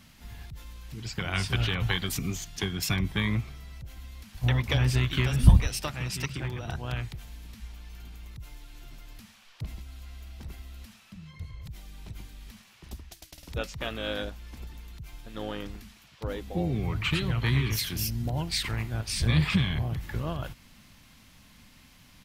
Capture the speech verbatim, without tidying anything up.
We're just gonna hope so, that J L P doesn't do the same thing. Here we go. Does not get stuck in a sticky wall there. Away. That's kind of annoying for a ball. Oh, J L P is just monstering that section. Yeah. Oh my god.